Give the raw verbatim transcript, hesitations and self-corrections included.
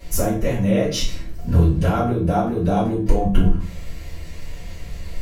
a internet no w w w ponto